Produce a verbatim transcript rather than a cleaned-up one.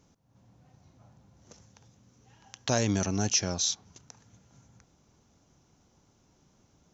таймер на час